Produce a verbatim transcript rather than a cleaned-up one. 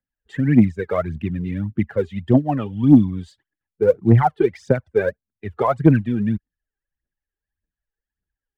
opportunities that God has given you, because you don't want to lose the, we have to accept that if God's going to do a new